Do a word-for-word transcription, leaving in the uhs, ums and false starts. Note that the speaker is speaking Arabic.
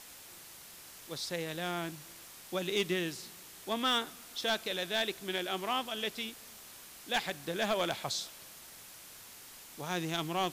والسيلان والإيدز وما شاكل ذلك من الأمراض التي لا حد لها ولا حصر. وهذه أمراض